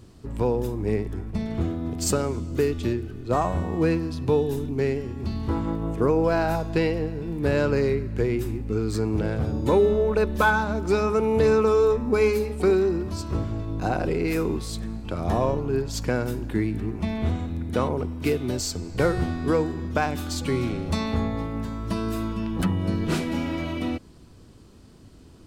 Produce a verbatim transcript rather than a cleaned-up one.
For me, but some bitches always bored me. Throw out them L A papers and that moldy bags of vanilla wafers. Adios to all this concrete. Gonna get me some dirt road back street.